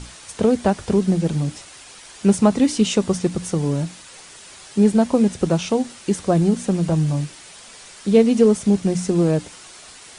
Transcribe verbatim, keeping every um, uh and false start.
Строй так трудно вернуть. Насмотрюсь еще после поцелуя. Незнакомец подошел и склонился надо мной. Я видела смутный силуэт,